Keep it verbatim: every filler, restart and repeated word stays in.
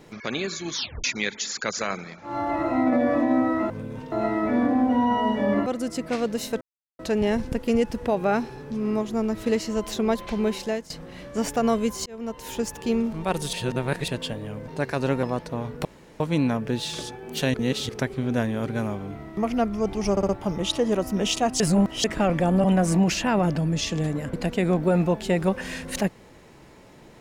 Pan Jezus śmierć skazany. Bardzo ciekawe doświadczenie, takie nietypowe. Można na chwilę się zatrzymać, pomyśleć, zastanowić się nad wszystkim. Bardzo ciekawe doświadczenie. Taka drogowa to powinna być część w takim wydaniu organowym. Można było dużo pomyśleć, rozmyślać. Muzyka organowa nas zmuszała do myślenia i takiego głębokiego w takim